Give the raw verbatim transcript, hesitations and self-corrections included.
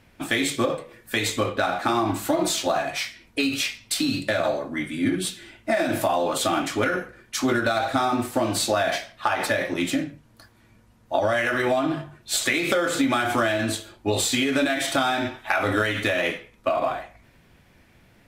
Facebook, facebook.com front slash HTL Reviews, and follow us on Twitter, twitter.com front slash High Tech Legion. All right, everyone, stay thirsty, my friends. We'll see you the next time. Have a great day. Bye-bye.